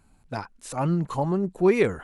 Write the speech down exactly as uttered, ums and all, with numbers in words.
That's uncommon queer.